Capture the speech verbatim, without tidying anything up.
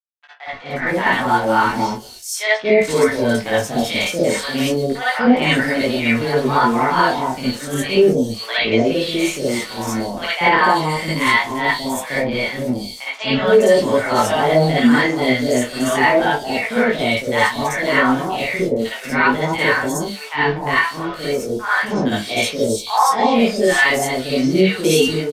And for that, a lot of just geared towards those best subjects. I mean, I never heard of you because a lot more hot asking for including legacy issues like that often has national credit in it. Take a look at this book also, and mine is in fact up here. Project that often out here. Drop it down so we have absolutely tons of issues. All this is that is a new big